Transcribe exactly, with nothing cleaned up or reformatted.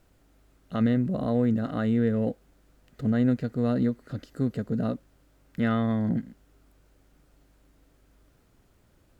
アメンボ青いだあいうえお。隣の客はよく柿食う客だ。にゃーん。